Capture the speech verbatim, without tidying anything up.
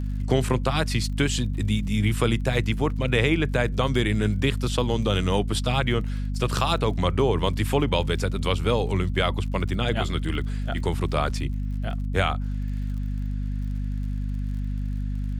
confrontaties tussen die, die rivaliteit, die wordt maar de hele tijd dan weer in een dichte salon, dan in een open stadion. Dus dat gaat ook maar door. Want die volleybalwedstrijd, het was wel Olympiakos Panathinaikos ja. natuurlijk, ja. die confrontatie. Ja. ja.